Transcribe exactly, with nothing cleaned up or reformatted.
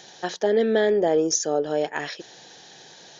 رفتن من در این سالهای اخیر